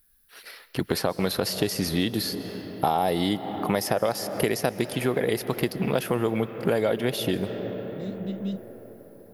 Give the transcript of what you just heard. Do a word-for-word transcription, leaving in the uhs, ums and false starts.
Que o pessoal começou a assistir esses vídeos, aí começaram a querer saber que jogo era esse, porque todo mundo achou o jogo muito legal e divertido.